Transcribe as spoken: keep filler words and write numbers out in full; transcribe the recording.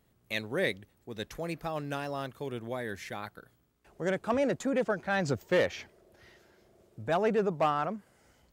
and rigged with a twenty pound nylon-coated wire shocker. We're going to come into two different kinds of fish. Belly to the bottom,